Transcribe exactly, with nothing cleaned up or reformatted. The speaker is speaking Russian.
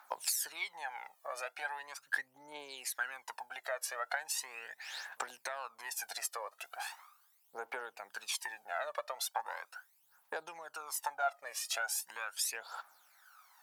В среднем за первые несколько дней с момента публикации вакансии прилетало двести-триста откликов. За первые там три-четыре дня, она потом спадает. Я думаю, это стандартно сейчас для всех